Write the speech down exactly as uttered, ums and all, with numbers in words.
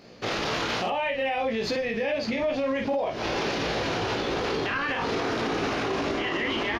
All right, now, you city Dennis, give us a report. Nada. Yeah, there you go.